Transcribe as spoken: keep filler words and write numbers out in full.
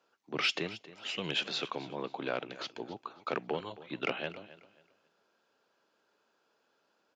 Бурштин – суміш високомолекулярних сполук карбону, гідрогену,